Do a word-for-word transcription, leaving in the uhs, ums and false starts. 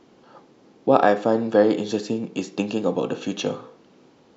what I find very interesting is thinking about the future